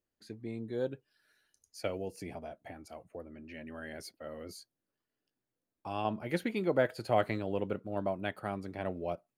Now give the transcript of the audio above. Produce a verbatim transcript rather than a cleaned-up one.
of being good. So we'll see how that pans out for them in January, I suppose. Um, I guess we can go back to talking a little bit more about Necrons and kind of what